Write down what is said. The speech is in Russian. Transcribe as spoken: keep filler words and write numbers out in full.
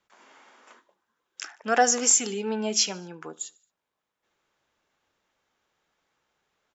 Ну развесели меня чем-нибудь.